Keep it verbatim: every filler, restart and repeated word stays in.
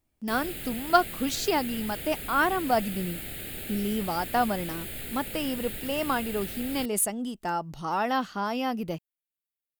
ನಾನ್ ತುಂಬಾ ಖುಷ್ಯಾಗಿ ಮತ್ತೆ ಆರಾಮ್ವಾಗಿದೀನಿ. ಇಲ್ಲಿ ವಾತಾವರಣ ಮತ್ತೆ ಇವ್ರು ಪ್ಲೇ ಮಾಡಿರೋ ಹಿನ್ನೆಲೆ ಸಂಗೀತ ಭಾಳ ಹಾಯಾಗಿದೆ.